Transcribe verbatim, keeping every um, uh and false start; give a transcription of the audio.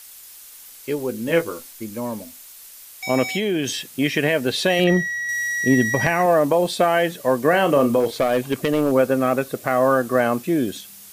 It would never be normal. On a fuse, you should have the same, either power on both sides or ground on both sides, depending on whether or not it's a power or ground fuse.